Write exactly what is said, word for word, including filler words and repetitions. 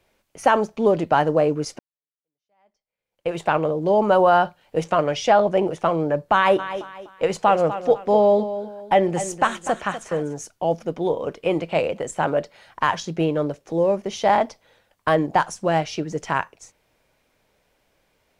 Sam's blood, by the way, was found in the shed. It was found on a lawnmower. It was found on shelving. It was found on a bike. It was found on a football. And the spatter patterns of the blood indicated that Sam had actually been on the floor of the shed, and that's where she was attacked.